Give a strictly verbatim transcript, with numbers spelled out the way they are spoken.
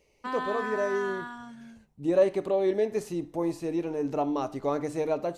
Però direi, direi che probabilmente si può inserire nel drammatico, anche se in realtà